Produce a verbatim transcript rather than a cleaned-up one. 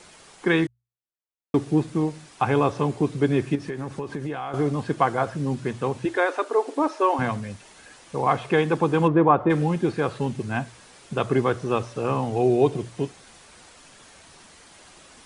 creio que o custo, a relação custo-benefício não fosse viável e não se pagasse nunca. Então fica essa preocupação realmente. Eu acho que ainda podemos debater muito esse assunto, né, da privatização ou outro.